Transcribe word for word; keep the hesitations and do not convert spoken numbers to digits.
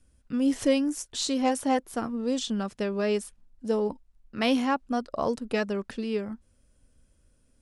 Methinks she has had some vision of their ways, though mayhap not altogether clear.